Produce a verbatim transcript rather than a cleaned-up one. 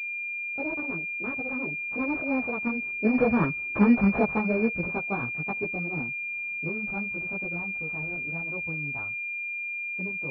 그러면 나 그러면 지난해 시작한 인계화 전 정치협상회의 부주석과 가깝기 때문에 문 전 부주석에 대한 조사의 일환으로 보입니다. 그는 또